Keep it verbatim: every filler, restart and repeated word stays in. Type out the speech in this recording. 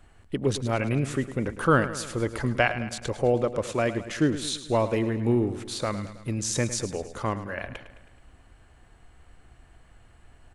It was not an infrequent occurrence for the combatants to hold up a flag of truce while they removed some insensible comrade.